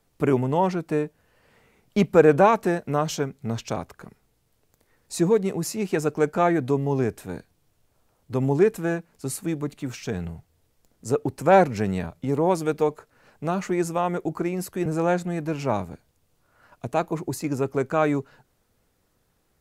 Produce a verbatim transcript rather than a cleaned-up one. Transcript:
приумножити і передати нашим нащадкам. Сьогодні усіх я закликаю до молитви, до молитви за свою батьківщину, за утвердження і розвиток нашої з вами української незалежної держави. А також усіх закликаю